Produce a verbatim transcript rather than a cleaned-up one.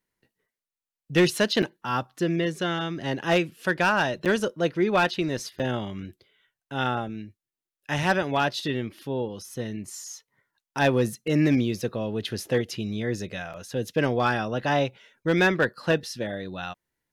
there's such an optimism, and I forgot there was a, like rewatching this film. Um, I haven't watched it in full since I was in the musical, which was thirteen years ago. So it's been a while. Like I remember clips very well.